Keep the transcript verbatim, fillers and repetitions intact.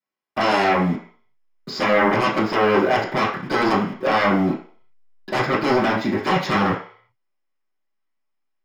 Um, so what happens there is X-Pac doesn't, um, X-Pac doesn't actually defeat China.